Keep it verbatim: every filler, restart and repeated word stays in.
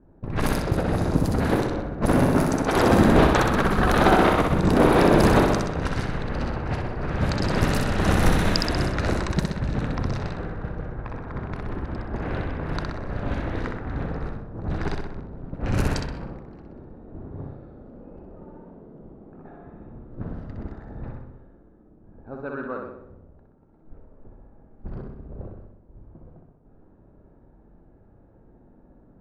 How's everybody?